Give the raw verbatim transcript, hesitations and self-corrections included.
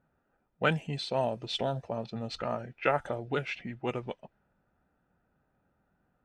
When he saw the storm clouds in the sky, Jaka wished he would have